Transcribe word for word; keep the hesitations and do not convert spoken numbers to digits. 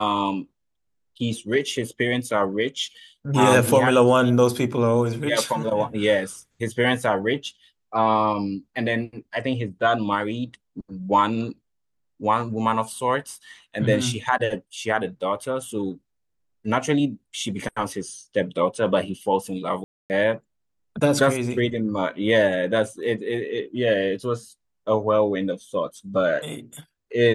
Um, he's rich. His parents are rich. Yeah, Um, he has Formula One, those people are always yeah, rich. Formula One. Yes, his parents are rich. Um, and then I think his dad married one one woman of sorts, and then she hmm had a she had a daughter. So naturally, she becomes his stepdaughter, but he falls in love with her. That's That's crazy. pretty much, yeah. That's it. It, it yeah. It was a whirlwind of sorts, but Eh, it